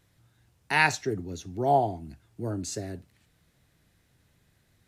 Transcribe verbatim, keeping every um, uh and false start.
Astrid was wrong, Worm said.